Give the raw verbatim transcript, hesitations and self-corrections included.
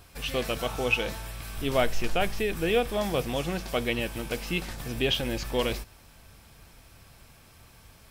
что-то похожее. И Waxy Taxi дает вам возможность погонять на такси с бешеной скоростью.